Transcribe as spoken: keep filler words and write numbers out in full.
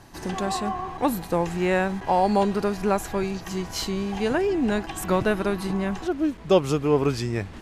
W tym czasie o zdrowie, o mądrość dla swoich dzieci i wiele innych. Zgodę w rodzinie. Żeby dobrze było w rodzinie.